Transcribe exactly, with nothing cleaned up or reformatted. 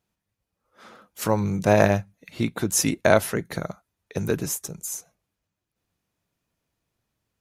From there he could see Africa in the distance.